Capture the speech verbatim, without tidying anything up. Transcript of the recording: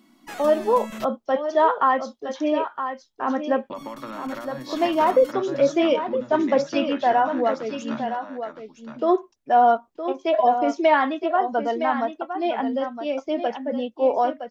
और वो अ, बच्चा आज तुझे अ, मतलब Ma porta अ, d'entrada मतलब és तुम्हें sempre याद है तुम ऐसे una एकदम bच्चे की finestra तरह हुआ करती थी। तो अ, ऐसे ऑफिस में आने के बाद बदलना मत, अपने अंदर के ऐसे बचपने को और